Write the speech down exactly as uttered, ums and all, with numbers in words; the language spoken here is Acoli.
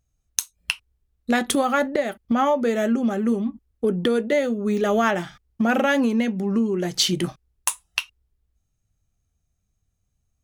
Lutwak adek ma obedo alum alum odode i wi lawala ma rangine bulu lacido.